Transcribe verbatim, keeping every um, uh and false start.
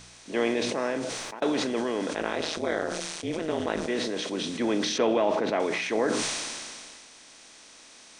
during this time, I was in the room, and I swear, even though my business was doing so well because I was short,